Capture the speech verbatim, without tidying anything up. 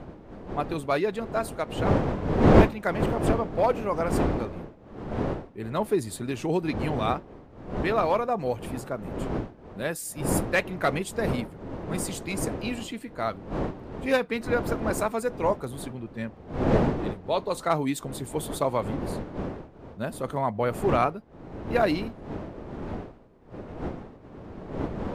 o Matheus Bahia adiantasse o Capixaba. Tecnicamente o Capixaba pode jogar na segunda linha. Ele não fez isso, ele deixou o Rodriguinho lá pela hora da morte fisicamente, né? E, tecnicamente terrível, uma insistência injustificável. De repente ele vai precisar começar a fazer trocas no segundo tempo. Ele bota o Oscar Ruiz como se fosse o salva-vidas, né? Só que é uma boia furada. E aí